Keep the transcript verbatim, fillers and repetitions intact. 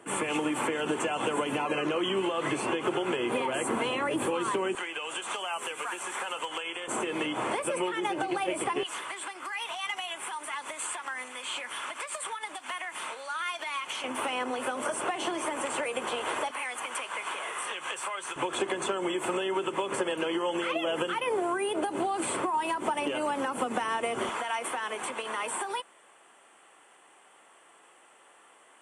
family fare that's out there right now. I mean, I know you love Despicable Me, correct? Yes, very and Toy Story three, those are still out there, but this is kind of the latest in the, this the movies that you can take. This is kind of the latest. I mean, there's been great animated films out this summer and this year, but this is one of the better live-action family films, especially since it's rated G, that parents can take their kids. If, as far as the books are concerned, were you familiar with the books? I mean, I know you're only I eleven. Didn't, I didn't read the books growing up, but I yeah. knew enough about it that I found it to be nice. Celine